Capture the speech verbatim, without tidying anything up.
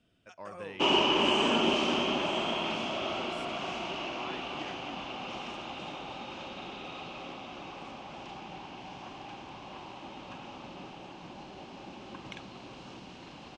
Are they?